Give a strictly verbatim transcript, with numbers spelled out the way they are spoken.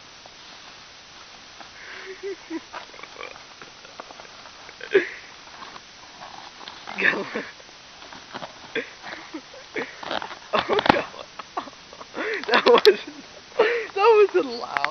Go. Oh no. That was that wasn't loud.